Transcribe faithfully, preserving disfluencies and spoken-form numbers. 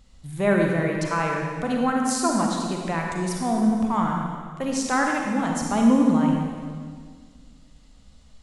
Very, very tired, but he wanted so much to get back to his home in the pond that he started at once by moonlight.